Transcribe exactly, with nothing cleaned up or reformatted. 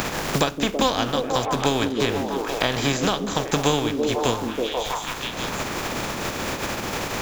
But people are not comfortable with him, and he's not comfortable with people.